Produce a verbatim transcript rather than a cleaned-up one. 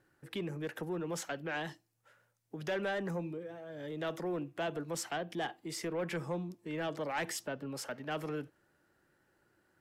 يمكن انهم يركبون المصعد معه، وبدل ما انهم يناظرون باب المصعد لا يصير وجههم يناظر عكس باب المصعد، يناظر